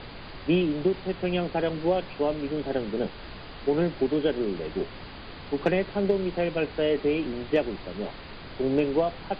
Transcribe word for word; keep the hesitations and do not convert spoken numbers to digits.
미 인도태평양 사령부와 주한미군 사령부는 오늘 보도자료를 내고 북한의 탄도미사일 발사에 대해 인지하고 있다며 동맹과